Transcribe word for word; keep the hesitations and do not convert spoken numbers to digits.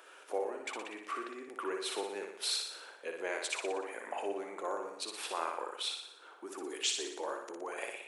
Four and twenty pretty and graceful nymphs advanced toward him, holding garlands of flowers, with which they barred the way.